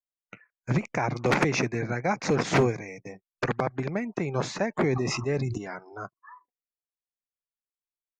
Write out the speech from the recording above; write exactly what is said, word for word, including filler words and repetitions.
Riccardo fece del ragazzo il suo erede, probabilmente in ossequio ai desideri di Anna.